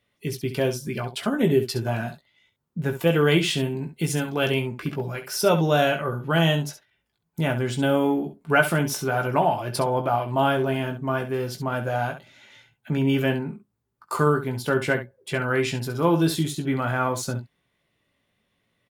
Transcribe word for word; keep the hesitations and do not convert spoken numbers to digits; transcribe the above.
is because the alternative to that, the Federation isn't letting people like sublet or rent. Yeah, there's no reference to that at all. It's all about my land, my this, my that. I mean, even Kirk in Star Trek Generations says, oh, this used to be my house. And